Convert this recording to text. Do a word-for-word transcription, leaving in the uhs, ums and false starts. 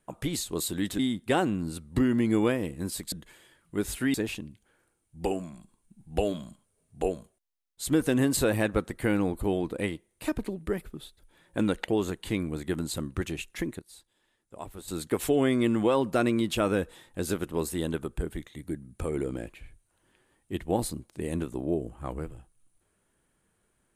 Our piece was saluted, guns booming away, and succeeded with three session. Boom, boom, boom. Smith and Hinser had what the colonel called a capital breakfast, and the Xhosa king was given some British trinkets, the officers guffawing and well-dunning each other as if it was the end of a perfectly good polo match. It wasn't the end of the war, however.